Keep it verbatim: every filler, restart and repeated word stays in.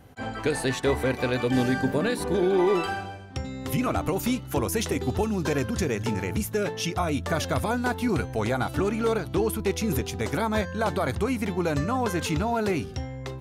Găsește ofertele domnului Cuponescu! Vino la Profi, folosește cuponul de reducere din revistă și ai cașcaval nature Poiana Florilor două sute cincizeci de grame la doar doi virgulă nouăzeci și nouă lei.